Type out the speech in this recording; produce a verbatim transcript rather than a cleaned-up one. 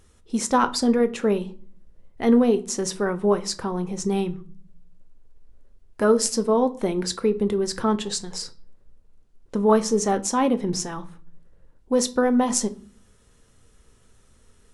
He stops under a tree and waits as for a voice calling his name. Ghosts of old things creep into his consciousness. The voices outside of himself whisper a message.